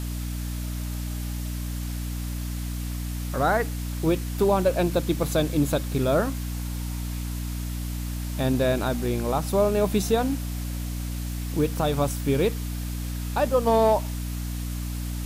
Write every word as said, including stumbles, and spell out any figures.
Alright, with two hundred thirty percent insect killer. And then I bring Laswell Neovision with Taiva Spirit. I don't know